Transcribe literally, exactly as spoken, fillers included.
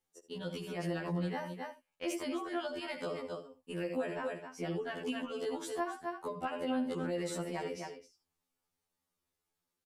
y noticias de la comunidad. Este número lo tiene todo. Y recuerda, si algún artículo te gusta, compártelo en tus redes sociales.